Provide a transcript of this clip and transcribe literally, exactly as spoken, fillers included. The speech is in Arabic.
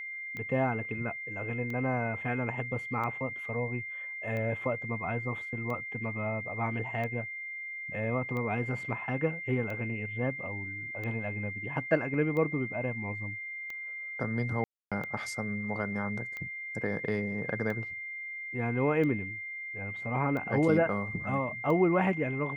بتاع. لكن لا، الاغاني اللي انا فعلا احب اسمعها في وقت فراغي، آه، في وقت ما ببقى عايز افصل، وقت ما ببقى بعمل حاجه، آه، وقت ما ببقى عايز اسمع حاجه، هي الاغاني الراب او الاغاني الاجنبي دي. حتى الاجنبي برضو بيبقى راب معظمه. طب مين هو أحسن مغني عندك؟ ر- إيه أجنبي؟ يعني هو امينيم. يعني بصراحه انا هو أكيد ده. اه. اه، اول واحد يعني، رغم